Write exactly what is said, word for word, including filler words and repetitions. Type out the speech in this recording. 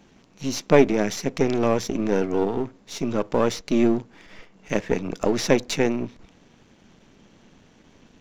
Despite their second loss in a row, Singapore still have an outside chance